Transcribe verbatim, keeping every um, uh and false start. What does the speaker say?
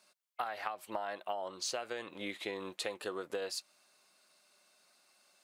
I have mine on seven. You can tinker with this.